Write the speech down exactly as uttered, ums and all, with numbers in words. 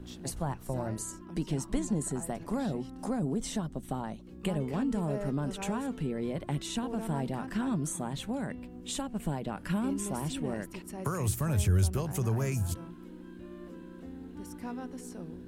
platforms. Because businesses that grow, grow with Shopify. Get a one dollar per month trial period at shopify.com slash work. Shopify.com slash work. Burroughs Furniture is built for the way... Discover the soul